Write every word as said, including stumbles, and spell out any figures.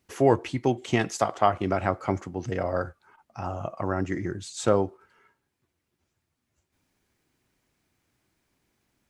Four, people can't stop talking about how comfortable they are uh, around your ears. So